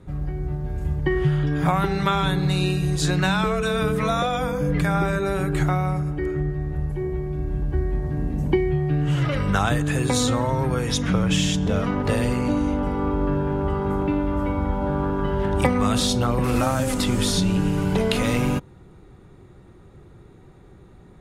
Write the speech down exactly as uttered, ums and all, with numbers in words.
On my knees and out of luck I look up. Night has always pushed up day. You must know life to see decay.